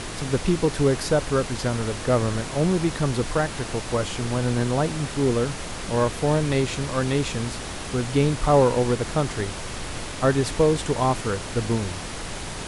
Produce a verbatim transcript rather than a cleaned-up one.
of the people to accept representative government only becomes a practical question when an enlightened ruler, or a foreign nation or nations who have gained power over the country, are disposed to offer it the boon.